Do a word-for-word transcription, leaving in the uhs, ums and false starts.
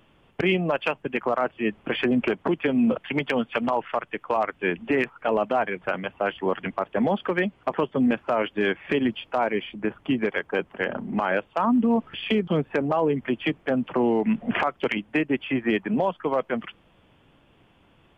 Prin această declarație, președintele Putin trimite un semnal foarte clar de deescaladare a mesajelor din partea Moscovei. A fost un mesaj de felicitare și deschidere către Maia Sandu și un semnal implicit pentru factorii de decizie din Moscova, pentru